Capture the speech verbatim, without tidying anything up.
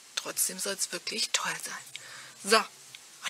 Trotzdem soll es wirklich toll sein. So,